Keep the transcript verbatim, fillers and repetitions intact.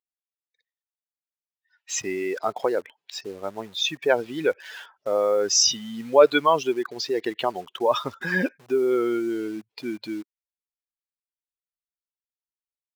C'est incroyable, c'est vraiment une super ville. Heu, si moi demain je devais conseiller à quelqu'un, donc toi, de de de